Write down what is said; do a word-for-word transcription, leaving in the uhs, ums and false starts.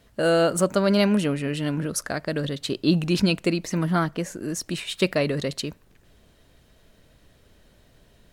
Uh, za to oni nemůžou, že, že nemůžou skákat do řeči, i když některý psi možná taky spíš štěkají do řeči.